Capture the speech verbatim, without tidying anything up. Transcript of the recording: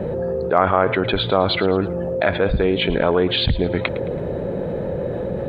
dihydrotestosterone, F S H and L H significant.